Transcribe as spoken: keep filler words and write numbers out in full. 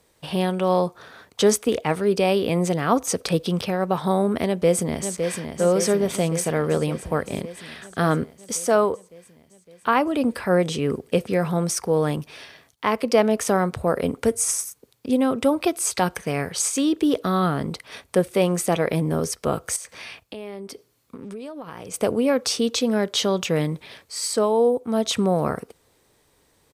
handle just the everyday ins and outs of taking care of a home and a business. And a business. Those business, are the things business, that are really business, important. Business, um, business, so I would encourage you, if you're homeschooling, academics are important, but you know, don't get stuck there. See beyond the things that are in those books and realize that we are teaching our children so much more.